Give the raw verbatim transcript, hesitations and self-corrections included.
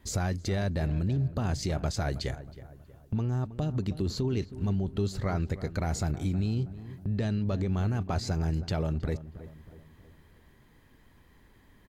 saja dan menimpa siapa saja. Mengapa begitu sulit memutus rantai kekerasan ini, dan bagaimana pasangan calon presiden